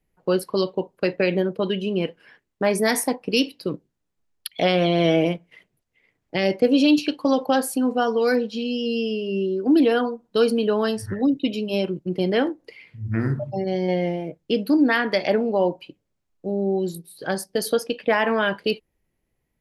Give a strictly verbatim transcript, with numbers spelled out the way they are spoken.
Coisa colocou, foi perdendo todo o dinheiro. Mas nessa cripto, é, é, teve gente que colocou assim o valor de um milhão, dois milhões, muito dinheiro, entendeu? Uhum. É, e do nada era um golpe. Os, as pessoas que criaram a cripto